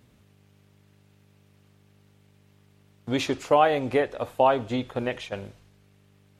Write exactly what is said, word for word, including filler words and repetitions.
We should try and get a five G connection.